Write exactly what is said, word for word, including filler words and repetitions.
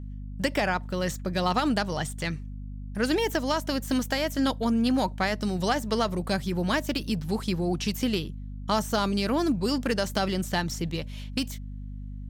докарабкалась по головам до власти. Разумеется, властвовать самостоятельно он не мог, поэтому власть была в руках его матери и двух его учителей. А сам Нерон был предоставлен сам себе. Ведь